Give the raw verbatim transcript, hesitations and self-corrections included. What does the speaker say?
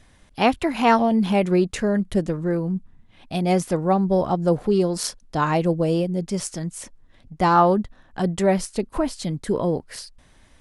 After Helen had returned to the room, and as the rumble of the wheels died away in the distance, Dowd addressed a question to Oakes.